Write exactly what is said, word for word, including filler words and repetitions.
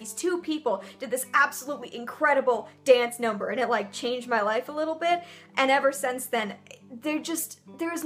These two people did this absolutely incredible dance number, and it like changed my life a little bit, and ever since then, they're just, there's